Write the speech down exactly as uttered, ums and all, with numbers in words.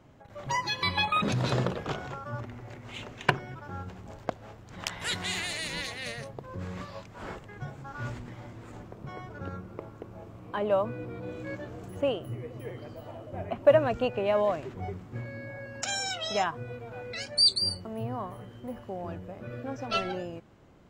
¿Aló? Sí. Espérame aquí, que ya voy. Ya. Amigo, disculpe, no se me olvide.